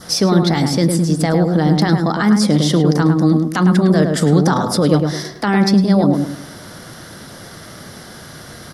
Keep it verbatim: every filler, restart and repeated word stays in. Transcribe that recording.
希望展现自己在乌克兰战后安全事务当中当中的主导作用。当然，今天我们